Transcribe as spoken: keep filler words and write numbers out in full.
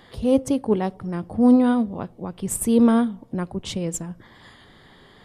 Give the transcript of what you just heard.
keti kula na kunywa, wakisima na kucheza.